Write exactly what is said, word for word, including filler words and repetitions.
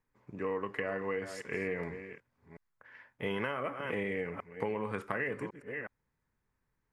Yo lo que hago es, eh, eh, nada, eh, pongo los espaguetis.